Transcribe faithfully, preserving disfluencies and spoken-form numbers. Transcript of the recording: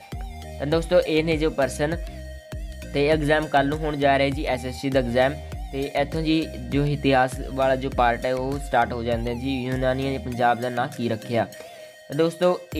ਤਾਂ ਦੋਸਤੋ ਇਹ ਨੇ ਜੋ ਪਰਸਨ ਤੇ ਐਗਜ਼ਾਮ ਕੱਲ੍ਹ ਨੂੰ ਹੋਣ ਜਾ ਰਿਹਾ ਜੀ ਐਸ ਐਸ सी ਦਾ ਐਗਜ਼ਾਮ। ਤੇ ਇੱਥੋਂ ਜੀ ਜੋ ਇਤਿਹਾਸ ਵਾਲਾ ਜੋ ਪਾਰਟ ਹੈ ਉਹ ਸਟਾਰਟ ਹੋ ਜਾਂਦਾ ਜੀ, ਯੂਨਾਨੀਆਂ ਨੇ ਪੰਜਾਬ ਦਾ ਨਾਂ ਕੀ ਰੱਖਿਆ। ਦੋਸਤੋ